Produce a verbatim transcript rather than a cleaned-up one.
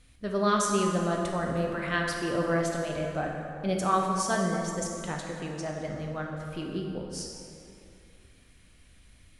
The velocity of the mud torrent may perhaps be overestimated, but in its awful suddenness, this catastrophe was evidently one with few equals.